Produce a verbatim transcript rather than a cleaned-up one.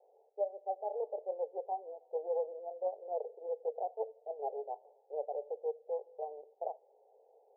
Quiero resaltarlo porque en los diez años que llevo viniendo no he recibido este trato en la vida. Y me parece que esto son frases